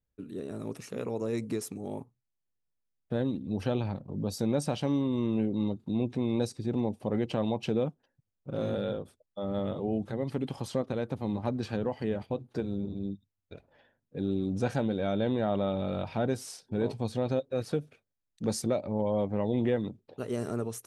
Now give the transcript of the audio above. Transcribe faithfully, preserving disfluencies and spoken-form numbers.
يعني انا متخيل وضعية جسمه اه. فاهم، وشالها. بس الناس عشان م- ممكن ناس كتير ما اتفرجتش على الماتش ده. امم. آه آه وكمان فريقه خسرانه ثلاثة، فمحدش هيروح يحط ال- الزخم الإعلامي على حارس فرقته اه. خسرانه ثلاثة صفر. بس لا، هو في العموم جامد. لا يعني انا